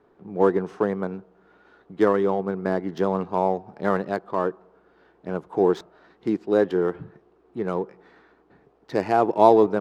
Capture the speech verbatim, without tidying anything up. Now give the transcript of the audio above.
Morgan Freeman, Gary Oldman, Maggie Gyllenhaal, Aaron Eckhart, and of course Heath Ledger. You know, to have all of them